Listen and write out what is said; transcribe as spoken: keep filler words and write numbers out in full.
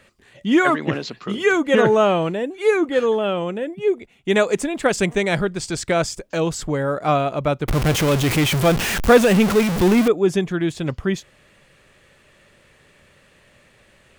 You, Everyone is approved. You get a loan, and you get a loan, and you... You know, it's an interesting thing. I heard this discussed elsewhere uh, about the Perpetual Education Fund. President Hinckley, believe it was introduced in a pre...